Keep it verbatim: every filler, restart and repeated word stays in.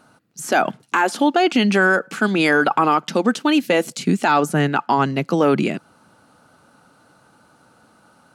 So, As Told by Ginger premiered on October twenty-fifth, two thousand on Nickelodeon.